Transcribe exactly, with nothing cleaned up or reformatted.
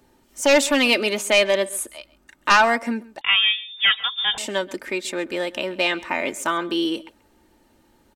Sarah's trying to get me to say that it's our comp- of the creature would be like a vampire zombie